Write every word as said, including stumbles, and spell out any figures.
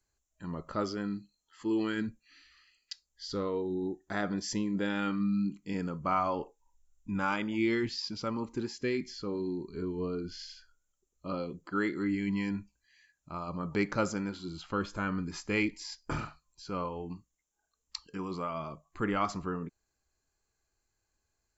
and my cousin flew in. So I haven't seen them in about nine years since I moved to the States. So it was a great reunion. Uh, my big cousin, this was his first time in the States. So it was uh, pretty awesome for him.